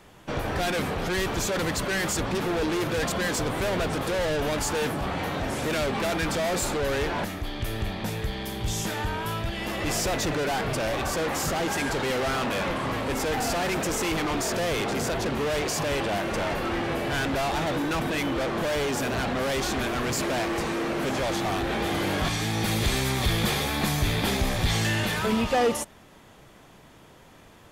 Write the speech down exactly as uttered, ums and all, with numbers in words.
Kind of create the sort of experience that people will leave their experience of the film at the door once they've, you know, gotten into our story. He's such a good actor. It's so exciting to be around him. It's so exciting to see him on stage. He's such a great stage actor. And uh, I have nothing but praise and admiration and respect for Josh Hartnett. When you go to